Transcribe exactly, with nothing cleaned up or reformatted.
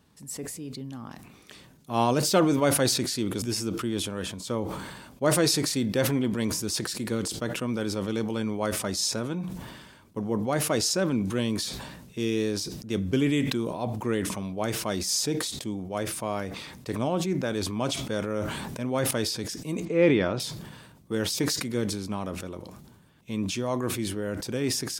six E do not? Uh, let's start with Wi-Fi six E because this is the previous generation. So Wi-Fi six E definitely brings the six gigahertz spectrum that is available in Wi-Fi seven. But what Wi-Fi seven brings is the ability to upgrade from Wi-Fi six to Wi-Fi technology that is much better than Wi-Fi six in areas where six gigahertz is not available. In geographies where today six